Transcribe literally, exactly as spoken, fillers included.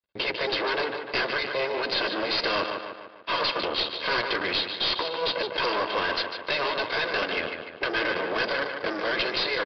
Keep things running, everything would suddenly stop. Hospitals, factories, schools, and power plants, they all depend on you. No matter the weather, emergency, or